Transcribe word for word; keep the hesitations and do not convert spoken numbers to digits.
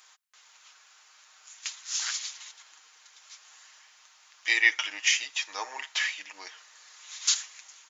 переключить на мультфильмы